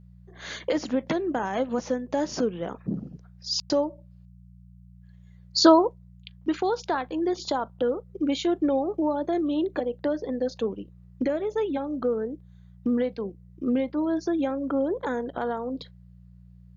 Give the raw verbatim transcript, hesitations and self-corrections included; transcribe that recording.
is written by Vasanta Surya. So, so before starting this chapter, we should know who are the main characters in the story. There is a young girl, Mridu. Mridu is a young girl and around